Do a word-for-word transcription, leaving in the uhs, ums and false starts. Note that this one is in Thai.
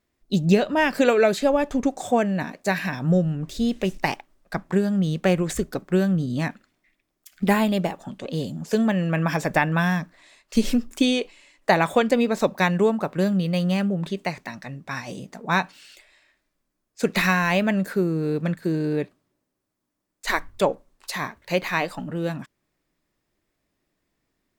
อีกเยอะมากคือเราเราเชื่อว่าทุกๆคนน่ะจะหามุมที่ไปแตะกับเรื่องนี้ไปรู้สึกกับเรื่องนี้อ่ะได้ในแบบของตัวเองซึ่งมันมันมหัศจรรย์มากที่ที่แต่ละคนจะมีประสบการณ์ร่วมกับเรื่องนี้ในแง่มุมที่แตกต่างกันไปแต่ว่าสุดท้ายมันคือมันคือฉากจบฉากท้ายๆของเรื่อง